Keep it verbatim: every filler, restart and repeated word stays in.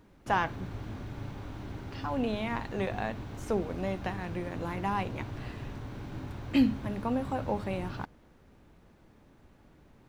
จากเท่านี้เหลือศูนย์ในแต่เดือนรายได้เนี่ย มันก็ไม่ค่อยโอเคอะค่ะ